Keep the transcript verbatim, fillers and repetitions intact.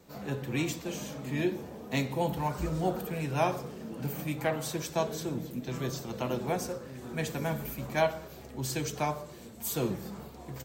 a turistas que encontram aqui uma oportunidade de verificar o seu estado de saúde. Muitas vezes tratar a doença, mas também verificar o seu estado de saúde.